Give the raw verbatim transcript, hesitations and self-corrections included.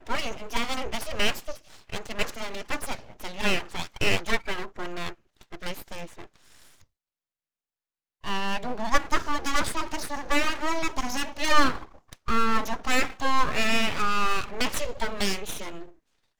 Poi in genere invece i maschi, anche i maschi della mia età ce li ha, cioè giocano con la PlayStation. Eh, dunque, un gioco della Shelter Survival, per esempio ho giocato a, a Matchington Mansion,